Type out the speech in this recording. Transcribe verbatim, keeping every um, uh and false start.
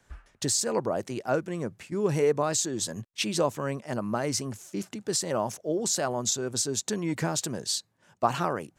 To celebrate the opening of Pure Hair by Susan, she's offering an amazing fifty percent off all salon services to new customers. But hurry,